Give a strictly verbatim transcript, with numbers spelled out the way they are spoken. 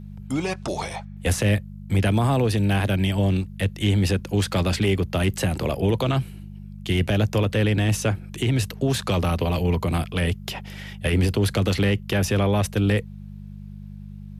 Yle Puhe. Ja se, mitä mä haluaisin nähdä, niin on, että ihmiset uskaltaisi liikuttaa itseään tuolla ulkona, kiipeillä tuolla telineissä. Ihmiset uskaltaa tuolla ulkona leikkiä. Ja ihmiset uskaltaisi leikkiä siellä lasten le-